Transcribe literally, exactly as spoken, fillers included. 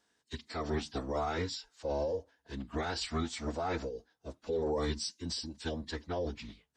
It covers the rise, fall, and grassroots revival of Polaroid's instant film technology.